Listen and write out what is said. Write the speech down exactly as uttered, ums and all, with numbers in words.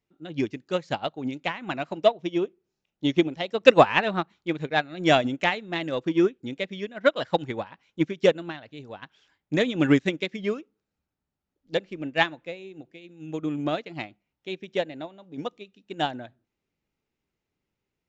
nó dựa trên cơ sở của những cái mà nó không tốt ở phía dưới. Nhiều khi mình thấy có kết quả đúng không? Nhưng mà thực ra nó nhờ những cái manual phía dưới, những cái phía dưới nó rất là không hiệu quả, nhưng phía trên nó mang lại cái hiệu quả. Nếu như mình rethink cái phía dưới, đến khi mình ra một cái một cái module mới chẳng hạn, cái phía trên này nó nó bị mất cái cái, cái nền rồi.